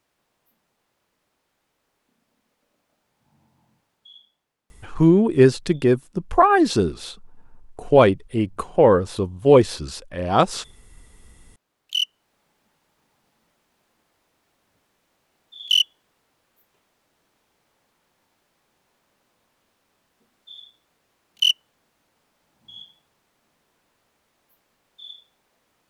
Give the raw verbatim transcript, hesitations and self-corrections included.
Who is to give the prizes? Quite a chorus of voices asked.